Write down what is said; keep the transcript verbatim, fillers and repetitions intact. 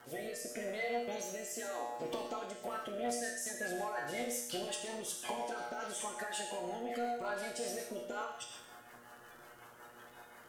vem esse primeiro residencial, um total de quatro mil e setecentas moradias que nós temos contratados com a Caixa Econômica para a gente executar